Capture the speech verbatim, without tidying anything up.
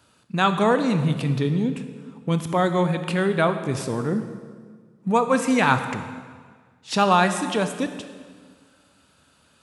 Now, guardian, he continued, when Spargo had carried out this order, what was he after? Shall I suggest it?